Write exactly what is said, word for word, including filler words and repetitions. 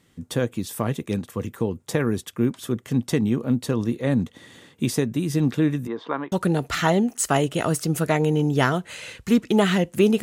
Turkey's fight against what he called terrorist groups would continue until the end. He said these included the Islamic... Trockener Palmzweige aus dem vergangenen Jahr blieb innerhalb weniger